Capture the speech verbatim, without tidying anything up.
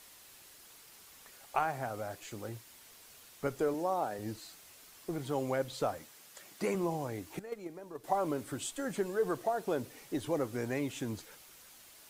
I have, actually. But they're lies. Look at his own website. Dane Lloyd, Canadian Member of Parliament for Sturgeon River Parkland, is one of the nation's